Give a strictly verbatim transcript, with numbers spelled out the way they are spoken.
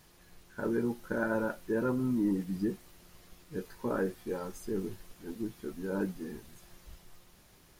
Kaberuka yaramwibye, yatwaye fiancé we, ni gutyo byagenze.